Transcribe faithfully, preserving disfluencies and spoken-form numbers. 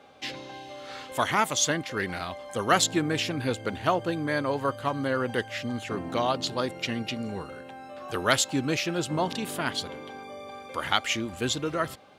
For half a century now, the rescue mission has been helping men overcome their addiction through God's life-changing Word. The rescue mission is multifaceted. Perhaps you visited our